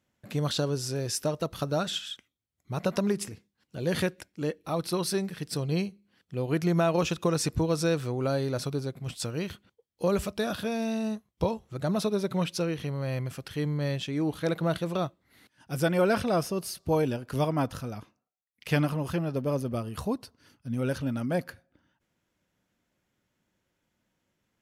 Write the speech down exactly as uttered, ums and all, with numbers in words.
להקים עכשיו איזה סטארט-אפ חדש, מה אתה תמליץ לי? ללכת לאוטסורסינג חיצוני, להוריד לי מהראש את כל הסיפור הזה, ואולי לעשות את זה כמו שצריך, או לפתח אה, פה, וגם לעשות את זה כמו שצריך, עם אה, מפתחים אה, שיהיו חלק מהחברה. אז אני הולך לעשות ספוילר כבר מההתחלה, כי אנחנו הולכים לדבר על זה בעריכות, אני הולך לנמק,